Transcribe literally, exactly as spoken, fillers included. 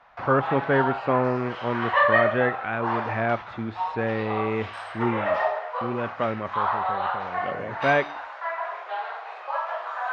personal favorite song on this project, I would have to say Roulette. Roulette's probably my personal favorite song. In fact,